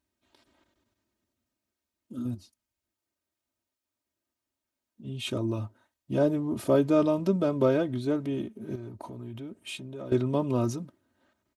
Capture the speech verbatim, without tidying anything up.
Evet. İnşallah. Yani bu faydalandım ben bayağı güzel bir e, konuydu. Şimdi ayrılmam lazım.